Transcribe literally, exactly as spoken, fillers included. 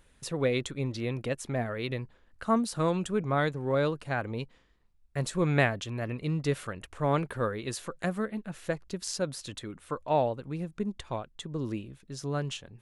her way to India and gets married and comes home to admire the Royal Academy and to imagine that an indifferent prawn curry is forever an effective substitute for all that we have been taught to believe is luncheon.